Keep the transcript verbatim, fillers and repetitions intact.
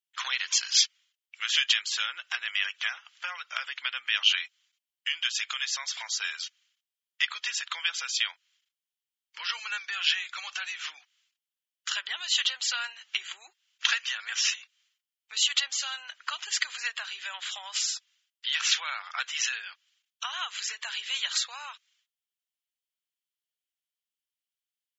Acquaintances. Monsieur Jameson, un Américain, parle avec Madame Berger, une de ses connaissances françaises. Écoutez cette conversation. Bonjour Madame Berger, comment allez-vous? Très bien Monsieur Jameson, et vous? Très bien, merci. Monsieur Jameson, quand est-ce que vous êtes arrivé en France? Hier soir, à dix heures. Ah, vous êtes arrivé hier soir?